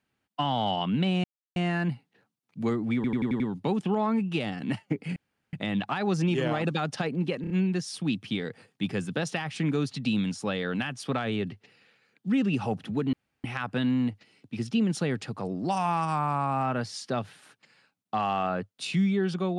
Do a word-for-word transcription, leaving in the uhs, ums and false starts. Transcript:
Oh man, we're, we, were, we were both wrong again. And I wasn't even yeah. right about Titan getting the sweep here, because the best action goes to Demon Slayer, and that's what I had really hoped wouldn't happen, because Demon Slayer took a lot of stuff uh, two years ago,